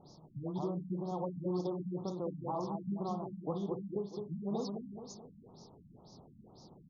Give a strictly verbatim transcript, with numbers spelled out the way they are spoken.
What are you doing? Figuring out what to do with everything? How are you keeping on? What are you doing?